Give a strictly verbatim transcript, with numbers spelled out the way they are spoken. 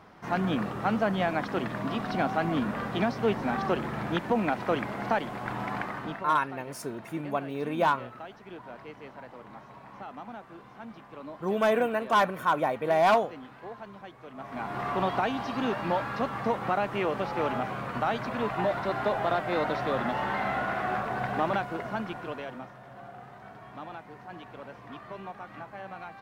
さんにん、タンザニアがひとり、ジブチがさんにん、東ドイツがひとり、日本がひとり、ふたり。อ่านหนังสือพิมพ์วันนี้หรือยังรู้ไหมเรื่องนั้นกลายเป็นข่าวใหญ่ไปแล้วこのだいいちグループもちょっとばらけようとしております。だいいちグループもちょっとばらけようとしております。まもなくさんじゅっキロであります。まもなくさんじゅっキロです。日本の中山が